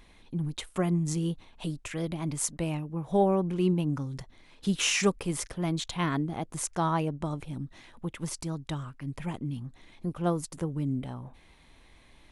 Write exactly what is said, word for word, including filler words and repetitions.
in which frenzy, hatred, and despair were horribly mingled. He shook his clenched hand at the sky above him, which was still dark and threatening, and closed the window.